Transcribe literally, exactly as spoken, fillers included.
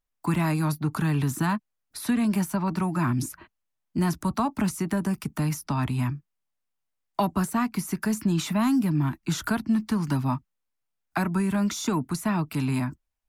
kurią jos dukra Liza surengė savo draugams, nes po to prasideda kita istorija. O pasakiusi, kas neišvengiama, iškart nutildavo. Arba ir anksčiau pusiaukelėje,